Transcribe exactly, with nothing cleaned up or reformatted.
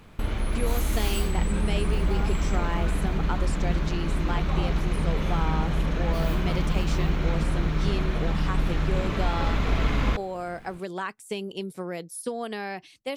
You're saying that maybe we could try some other strategies like the Epsom salt bath or meditation or some yin or hatha yoga or a relaxing infrared sauna. There